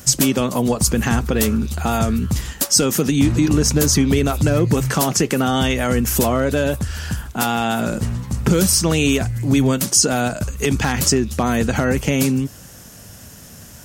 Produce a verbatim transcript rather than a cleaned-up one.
speed on, on what's been happening. Um, so for the you, you listeners who may not know, both Kartik and I are in Florida. Uh, personally, we weren't uh, impacted by the hurricane.